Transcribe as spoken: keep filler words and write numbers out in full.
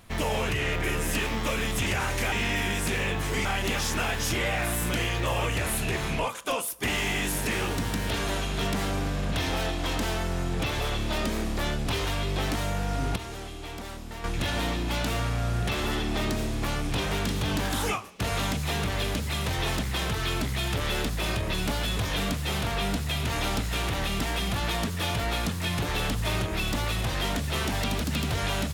То ли бензин, то ли дьяка, дизель, конечно, честный, но если б мог, то спиздил.